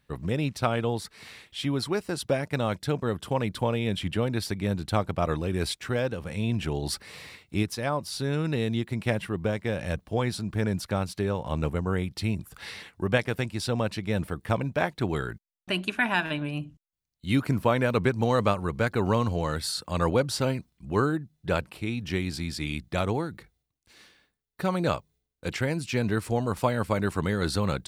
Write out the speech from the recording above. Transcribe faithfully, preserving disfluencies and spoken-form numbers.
of many titles. She was with us back in October of twenty twenty, and she joined us again to talk about her latest, Tread of Angels. It's out soon, and you can catch Rebecca at Poison Pen in Scottsdale on November eighteenth. Rebecca, thank you so much again for coming back to Word. Thank you for having me. You can find out a bit more about Rebecca Roanhorse on our website, word dot k j z z dot org. Coming up, a transgender former firefighter from Arizona